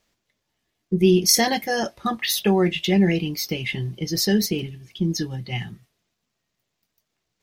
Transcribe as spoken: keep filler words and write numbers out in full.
The Seneca Pumped Storage Generating Station is associated with Kinzua Dam.